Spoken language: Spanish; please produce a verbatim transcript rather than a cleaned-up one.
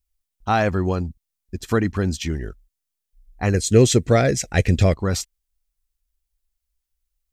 Hi, everyone. It's Freddie Prinze Junior And it's no surprise I can talk wrestling.